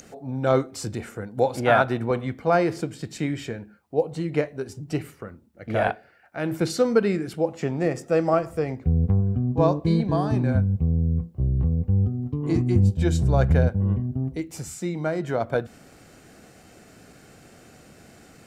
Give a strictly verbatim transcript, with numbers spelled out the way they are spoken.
notes are different, what's yeah. added when you play a substitution, what do you get that's different, okay? Yeah. And for somebody that's watching this, they might think, well, E minor, it, it's just like a, it's a C major arpeggio.